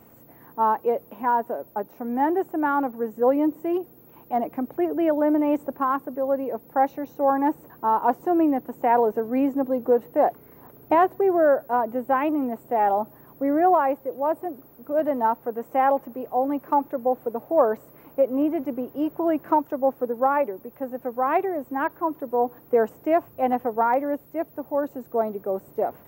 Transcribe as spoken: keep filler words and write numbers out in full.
Uh, it has a, a tremendous amount of resiliency, and it completely eliminates the possibility of pressure soreness, uh, assuming that the saddle is a reasonably good fit. As we were uh, designing this saddle, we realized it wasn't good enough for the saddle to be only comfortable for the horse. It needed to be equally comfortable for the rider, because if a rider is not comfortable, they're stiff, and if a rider is stiff, the horse is going to go stiff.